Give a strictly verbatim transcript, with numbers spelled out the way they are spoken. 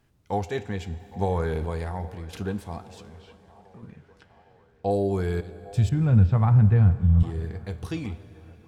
Aarhus Statsgymnasium, hvor, øh, hvor jeg jo blev student fra. Og øh, til Sydlandet, så var han der i øh, april